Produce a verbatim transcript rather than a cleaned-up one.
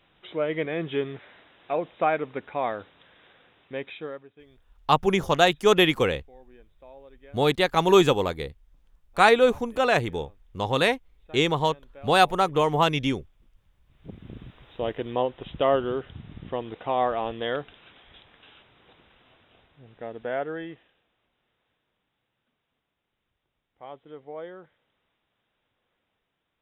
Volkswagen engine outside of the car. Make sure everything. আপুনি সদায় কিয় দেৰি কৰে? মই এতিয়া কামলৈ যাব লাগে। কাইলৈ সোনকালে আহিব, নহলে এই মাহত মই আপোনাক দৰমহা নিদিওঁ। So I can mount the starter from the car on there. I've got a battery. Positive wire.